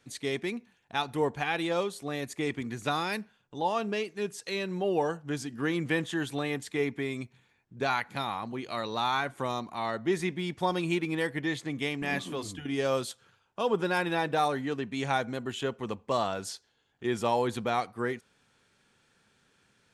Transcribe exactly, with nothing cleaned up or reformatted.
Landscaping, outdoor patios, landscaping design, lawn maintenance, and more. Visit green ventures landscaping dot com. We are live from our Busy Bee Plumbing, Heating, and Air Conditioning Game Nashville studios. Home with the ninety-nine dollars yearly Beehive membership, where the buzz is always about great